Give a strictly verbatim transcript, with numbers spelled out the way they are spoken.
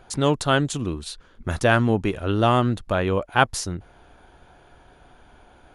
It's no time to lose. Madame will be alarmed by your absence.